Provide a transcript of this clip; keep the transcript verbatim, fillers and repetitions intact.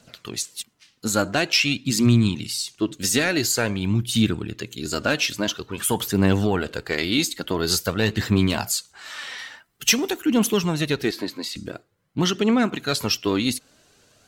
То есть задачи изменились. Тут взяли сами и мутировали такие задачи. Знаешь, как у них собственная воля такая есть, которая заставляет их меняться. Почему так людям сложно взять ответственность на себя? Мы же понимаем прекрасно, что есть